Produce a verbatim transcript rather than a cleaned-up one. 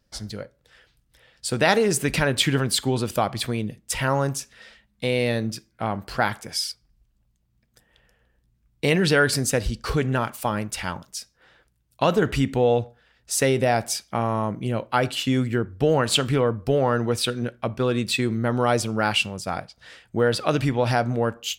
into it. So that is the kind of two different schools of thought between talent and um, practice. Anders Ericsson said he could not find talent. Other people say that, um, you know, I Q, you're born, certain people are born with certain ability to memorize and rationalize, whereas other people have more